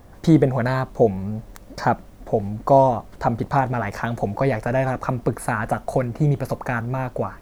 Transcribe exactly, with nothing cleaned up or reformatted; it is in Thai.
พี่เป็นหัวหน้าผมครับผมก็ทำผิดพลาดมาหลายครั้งผมก็อยากจะได้รับคำปรึกษาจากคนที่มีประสบการณ์มากกว่า